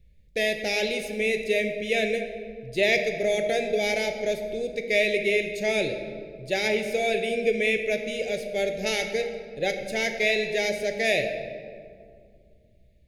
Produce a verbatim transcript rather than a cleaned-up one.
तैंतालीस में champion Jack ब्रॉटन द्वारा प्रस्तुत कयल गेल छल, जाहिसँ रिंगमे प्रतिस्पर्धाक रक्षा कयल जा सकय।